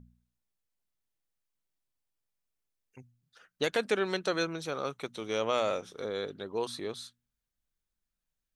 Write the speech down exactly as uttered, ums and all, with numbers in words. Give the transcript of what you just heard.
Ya que anteriormente habías mencionado que estudiabas eh, negocios,